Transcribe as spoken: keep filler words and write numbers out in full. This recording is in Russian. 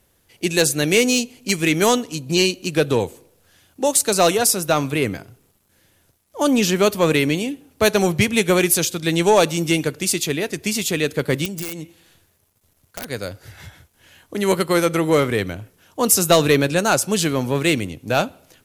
и для знамений, и времен, и дней, и годов. Бог сказал, я создам время. Он не живет во времени, поэтому в Библии говорится, что для него один день как тысяча лет, и тысяча лет как один день. Как это? У него какое-то другое время. Он создал время для нас, мы живем во времени, да?